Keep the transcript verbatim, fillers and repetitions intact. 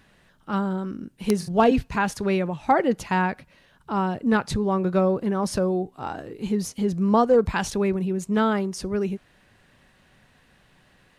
Um, his wife passed away of a heart attack uh, not too long ago, and also uh, his his mother passed away when he was nine. So really, his